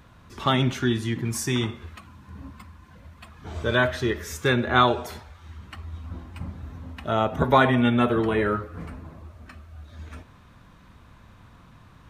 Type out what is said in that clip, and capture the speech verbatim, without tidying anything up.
pine trees you can see that actually extend out, uh, providing another layer.